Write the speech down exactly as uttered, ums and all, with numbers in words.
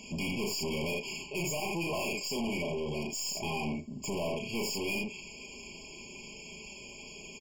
the history of it, exactly like so many other events um, throughout history. And